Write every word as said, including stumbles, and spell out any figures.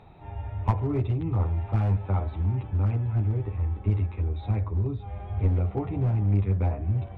Operating on five thousand nine hundred eighty kilocycles in the forty-nine meter band,